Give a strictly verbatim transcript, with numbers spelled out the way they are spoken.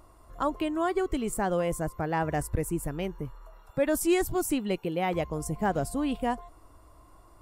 aunque no haya utilizado esas palabras precisamente, pero sí es posible que le haya aconsejado a su hija